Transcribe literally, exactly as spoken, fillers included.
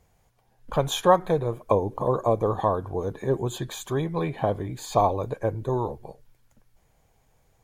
Constructed of oak or other hardwood, it was extremely heavy, solid, and durable.